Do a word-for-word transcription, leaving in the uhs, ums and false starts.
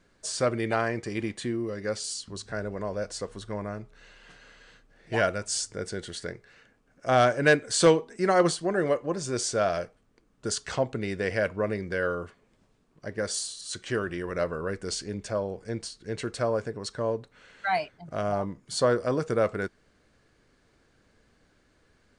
seventy-nine to eighty-two, I guess, was kind of when all that stuff was going on. Yeah, yeah that's that's interesting. Uh, and then, so, you know, I was wondering, what what is this uh, this company they had running their, I guess, security or whatever, right? This Intel, Int, Intertel, I think it was called. Right. Um, so I, I looked it up, and it